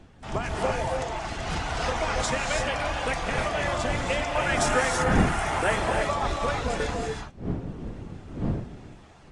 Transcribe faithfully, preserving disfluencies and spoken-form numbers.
Flat four. The Bucks have it. The Cavaliers in game winning streak. They hold off Cleveland.